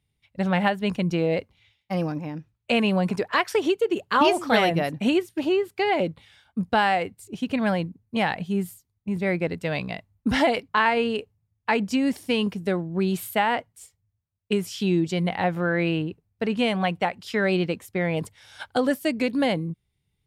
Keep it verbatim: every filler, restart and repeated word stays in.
And if my husband can do it, anyone can. Anyone can do it. Actually, he did the owl He's cleanse. really good. He's he's good, but he can really, yeah, he's he's very good at doing it. But I I do think the reset is huge in every, but again, like that curated experience. Alyssa Goodman